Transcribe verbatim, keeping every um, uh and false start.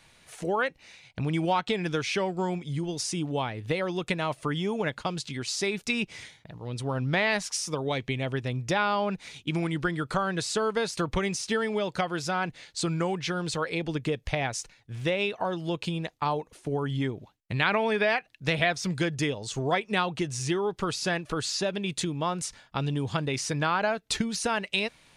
for it. And when you walk into their showroom, you will see why. They are looking out for you when it comes to your safety. Everyone's wearing masks. They're wiping everything down. Even when you bring your car into service, they're putting steering wheel covers on so no germs are able to get past. They are looking out for you. And not only that, they have some good deals. Right now, get zero percent for seventy-two months on the new Hyundai Sonata, Tucson, and